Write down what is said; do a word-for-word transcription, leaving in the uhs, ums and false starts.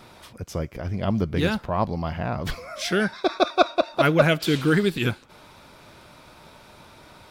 it's like, I think I'm the biggest yeah. problem I have. Sure. I would have to agree with you.